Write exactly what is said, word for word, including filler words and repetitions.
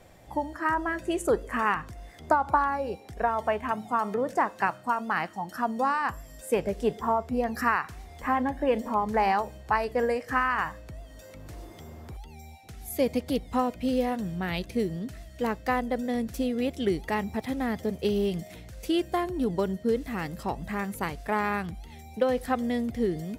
คุ้มค่ามากที่สุดค่ะต่อไปเราไปทำความรู้จักกับความหมายของคำว่าเศรษฐกิจพอเพียงค่ะถ้านักเรียนพร้อมแล้วไปกันเลยค่ะเศรษฐกิจพอเพียงหมายถึงหลักการดำเนินชีวิตหรือการพัฒนาตนเองที่ตั้งอยู่บนพื้นฐานของทางสายกลางโดยคำนึงถึง